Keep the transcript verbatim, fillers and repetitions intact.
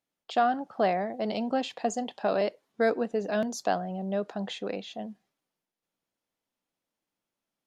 John Clare, an English peasant poet, wrote with his own spelling and no punctuation.